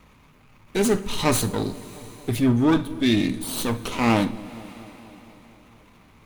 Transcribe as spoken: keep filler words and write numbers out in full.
Is it possible, if you would be so kind,